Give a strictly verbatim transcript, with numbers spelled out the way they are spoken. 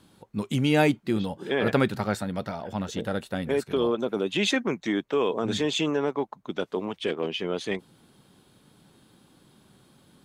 の意味合いっていうのを改めて高橋さんにまたお話しいただきたいんですけど、えっと、だから ジーセブン というとあの先進ななカ国だと思っちゃうかもしれません。